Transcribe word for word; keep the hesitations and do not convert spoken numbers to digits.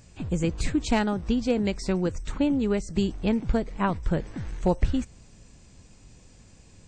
is a two-channel D J mixer with twin U S B input-output for P C.